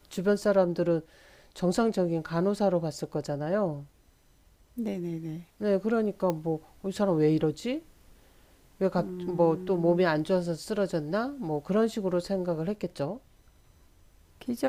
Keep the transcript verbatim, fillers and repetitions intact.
주변 사람들은 정상적인 간호사로 봤을 거잖아요. 네네네. 네, 그러니까 뭐 이 사람 왜 이러지? 왜 갑, 음... 뭐 또 몸이 안 좋아서 쓰러졌나? 뭐 그런 식으로 생각을 했겠죠. 기저,